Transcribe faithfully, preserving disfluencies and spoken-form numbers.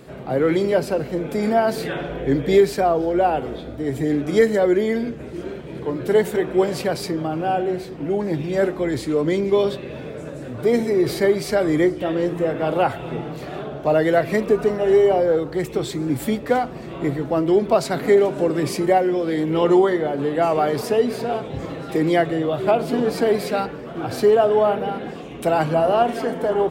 Aerolíneas Argentinas empieza a volar desde el diez de abril con tres frecuencias semanales, lunes, miércoles y domingos, desde Ezeiza directamente a Carrasco. Para que la gente tenga idea de lo que esto significa, es que cuando un pasajero, por decir algo, de Noruega llegaba a Ezeiza, tenía que bajarse de Ezeiza, hacer aduana, trasladarse hasta el aeropuerto